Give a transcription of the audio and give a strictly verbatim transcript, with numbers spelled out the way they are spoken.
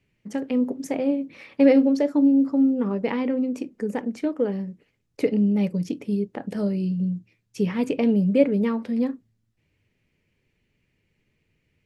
Chắc em cũng sẽ em em cũng sẽ không không nói với ai đâu, nhưng chị cứ dặn trước là chuyện này của chị thì tạm thời chỉ hai chị em mình biết với nhau thôi nhá.